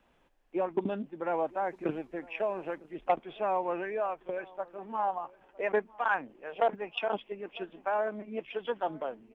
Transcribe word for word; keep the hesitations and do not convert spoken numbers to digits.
I argumenty brała takie, że te książek gdzieś napisała, że ja, to jest taka mama. Ja mówię, pani, ja żadnej książki nie przeczytałem i nie przeczytam pani.